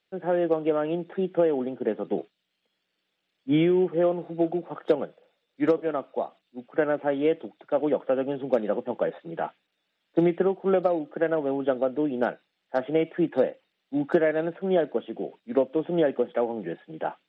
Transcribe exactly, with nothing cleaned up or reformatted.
사회관계망인 트위터에 올린 글에서도 이유 회원 후보국 확정은 유럽연합과 우크라이나 사이의 독특하고 역사적인 순간이라고 평가했습니다. 드미트로 쿨레바 우크라이나 외무장관도 이날 자신의 트위터에 우크라이나는 승리할 것이고 유럽도 승리할 것이라고 강조했습니다.